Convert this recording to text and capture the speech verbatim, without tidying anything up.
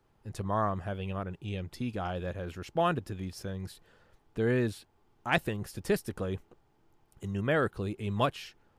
and tomorrow I'm having on an E M T guy that has responded to these things, there is, I think, statistically and numerically, a much